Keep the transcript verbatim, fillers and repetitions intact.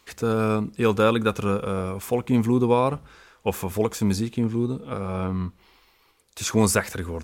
Echt uh, heel duidelijk dat er uh, folkinvloeden waren, of uh, volkse muziekinvloeden. Uh, het is gewoon zachter geworden.